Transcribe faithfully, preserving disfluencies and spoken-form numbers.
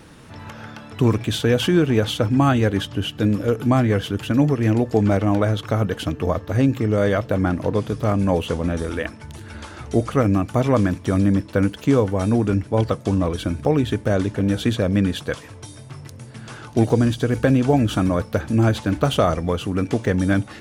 Turkissa ja Syyriassa maanjäristyksen uhrien lukumäärä on lähes kahdeksantuhatta henkilöä ja tämän odotetaan nousevan edelleen. Ukrainan parlamentti on nimittänyt Kiovaan uuden valtakunnallisen poliisipäällikön ja sisäministerin. Ulkoministeri Penny Wong sanoi, että naisten tasa-arvoisuuden tukeminen